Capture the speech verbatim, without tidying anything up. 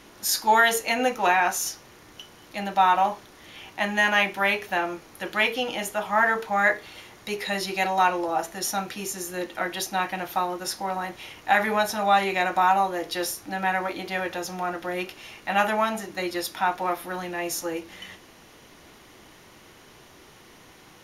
scores in the glass, in the bottle, and then I break them. The breaking is the harder part because you get a lot of loss. There's some pieces that are just not going to follow the score line. Every once in a while you got a bottle that just, no matter what you do, it doesn't want to break. And other ones, they just pop off really nicely.